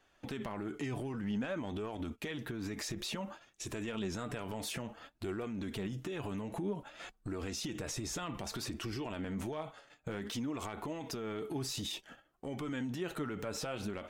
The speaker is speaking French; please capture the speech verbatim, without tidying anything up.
par le héros lui-même, en dehors de quelques exceptions, c'est-à-dire les interventions de l'homme de qualité, Renoncourt, le récit est assez simple parce que c'est toujours la même voix euh, qui nous le raconte euh, aussi. On peut même dire que le passage de la